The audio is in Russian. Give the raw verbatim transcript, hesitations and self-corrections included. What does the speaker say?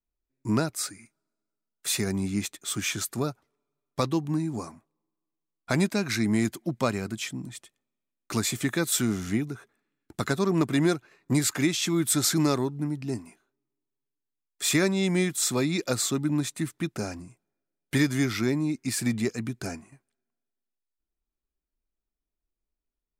нации. Все они есть существа, подобные вам. Они также имеют упорядоченность, классификацию в видах, по которым, например, не скрещиваются с инородными для них. Все они имеют свои особенности в питании, передвижении и среде обитания.